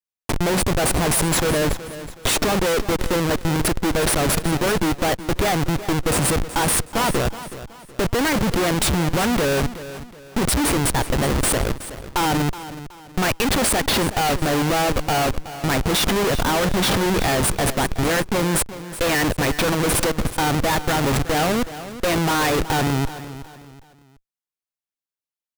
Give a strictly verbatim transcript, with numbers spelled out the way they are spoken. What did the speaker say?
most of us have some sort of struggle with feeling like we need to prove ourselves to be worthy, but again, we think this is an us problem. But then I began to wonder, well, two things happened, I would say. Um, my intersection of my love of my history, of our history as, as Black Americans, and my journalistic um, background as well, and my um,